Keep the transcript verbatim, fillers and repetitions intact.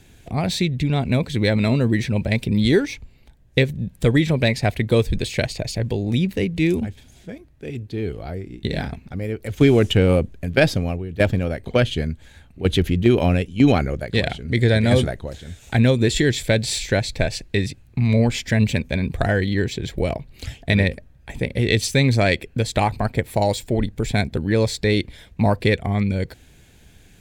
honestly do not know, because we haven't owned a regional bank in years, if the regional banks have to go through the stress test. I believe they do. I think they do. I Yeah. I mean, if we were to invest in one, we would definitely know that question, which if you do own it, you want to know that question. Yeah, because I know, answer that question. I know this year's Fed stress test is more stringent than in prior years as well. And it, I think it's things like the stock market falls forty percent, the real estate market on the